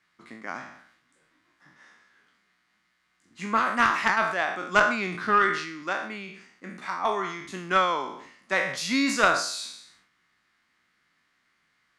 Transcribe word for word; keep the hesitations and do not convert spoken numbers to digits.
looking guy. You might not have that, but let me encourage you, let me empower you to know that Jesus